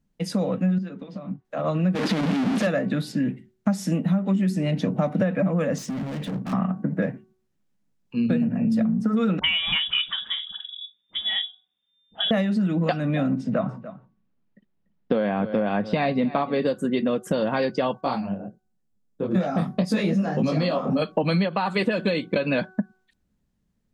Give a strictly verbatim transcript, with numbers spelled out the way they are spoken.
没错，那就是有多少达到那个进度。再来就是他十他过去十年九趴，不代表他未来十年会九趴，对不对？嗯，对，很难讲。这是为什么？再来又是如何呢？没有人知道。知道。对啊，对啊，现在连巴菲特之前都撤了，他就交棒了，对不对？对啊，所以也是难讲。我们没有，我们我们没有巴菲特可以跟了。